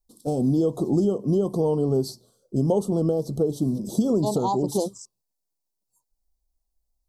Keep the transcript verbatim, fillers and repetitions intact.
and neo, neo, neo-colonialist emotional emancipation healing and circles. Advocates.